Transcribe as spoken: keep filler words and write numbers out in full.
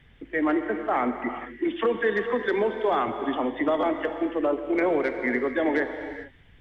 I manifestanti, il fronte degli scontri è molto ampio, diciamo, si va avanti appunto da alcune ore, perché ricordiamo che